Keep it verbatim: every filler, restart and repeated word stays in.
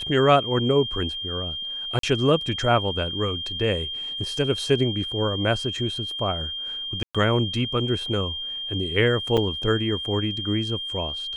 Murat or no Prince Murat, I should love to travel that road today instead of sitting before a Massachusetts fire with the ground deep under snow and the air full of thirty or forty degrees of frost.